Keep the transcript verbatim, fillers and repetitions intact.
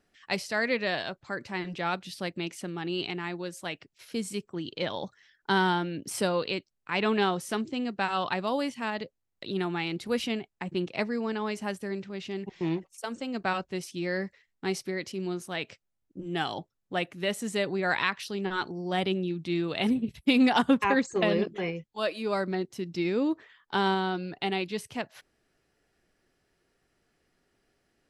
I started a, a part-time job just like make some money, and I was like physically ill. Um, so it, I don't know, something about, I've always had, you know, my intuition. I think everyone always has their intuition. Mm-hmm. Something about this year, my spirit team was like, no, like, this is it. We are actually not letting you do anything other Absolutely. Than what you are meant to do. Um, and I just kept